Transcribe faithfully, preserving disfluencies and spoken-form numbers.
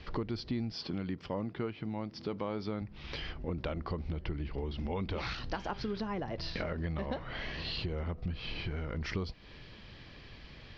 Gottesdienst in der Liebfrauenkirche morgens dabei sein. Und dann kommt natürlich Rosenmontag. Ja, das absolute Highlight. Ja, genau. Ich äh, habe mich äh, entschlossen,